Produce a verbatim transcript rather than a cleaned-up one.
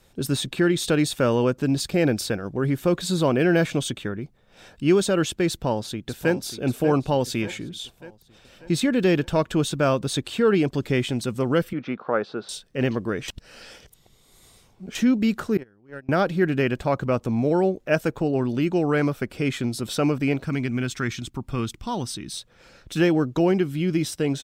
is the Security Studies Fellow at the Niskanen Center, where he focuses on international security, U S outer space policy, defense, and foreign policy issues. He's here today to talk to us about the security implications of the refugee crisis and immigration. To be clear, we are not here today to talk about the moral, ethical, or legal ramifications of some of the incoming administration's proposed policies. Today, we're going to view these things